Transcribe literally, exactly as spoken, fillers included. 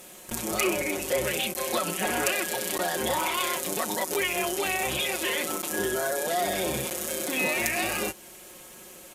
Where, where is it? Right away.